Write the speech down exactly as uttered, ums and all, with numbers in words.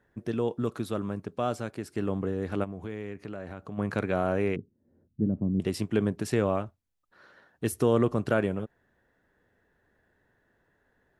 lo, lo que usualmente pasa, que es que el hombre deja a la mujer, que la deja como encargada de, de la familia y simplemente se va, es todo lo contrario, ¿no?